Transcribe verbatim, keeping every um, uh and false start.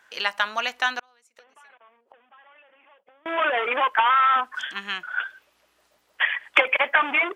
¿La están molestando los besitos? Un varón, un varón le dijo tú, le dijo acá, uh-huh. que, que también